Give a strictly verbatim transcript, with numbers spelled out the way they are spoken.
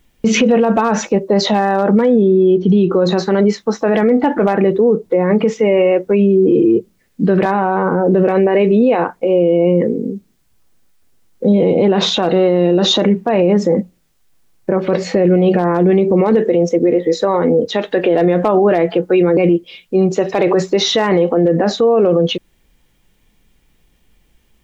Whisky per la basket, cioè ormai ti dico, cioè, sono disposta veramente a provarle tutte, anche se poi dovrà, dovrà andare via e, e- e lasciare, lasciare il paese. Però forse è l'unica- l'unico modo per inseguire i suoi sogni. Certo che la mia paura è che poi magari inizi a fare queste scene quando è da solo, non ci